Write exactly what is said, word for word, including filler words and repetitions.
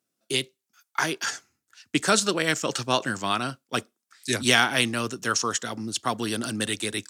it, I, because of the way I felt about Nirvana, like, yeah, yeah I know that their first album is probably an unmitigated